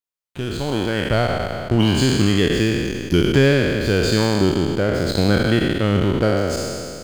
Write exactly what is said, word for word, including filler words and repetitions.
Quels sont les impacts positifs ou négatifs de telle utilisation d'autotaxe? C'est ce qu'on appelle un autotaxe.